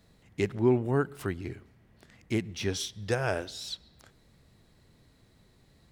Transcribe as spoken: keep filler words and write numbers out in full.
It will work for you. It just does.